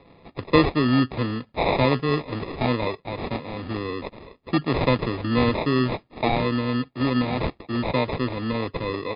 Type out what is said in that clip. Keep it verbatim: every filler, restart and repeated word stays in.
The first way you can celebrate and highlight our frontline heroes, people such as nurses, firemen, E M S, police officers, and military